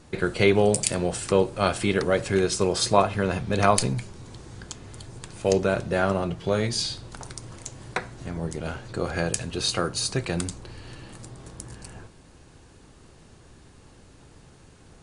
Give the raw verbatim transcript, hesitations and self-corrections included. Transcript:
take our cable and we'll fill, uh, feed it right through this little slot here in the mid housing. Fold that down onto place, and we're gonna go ahead and just start sticking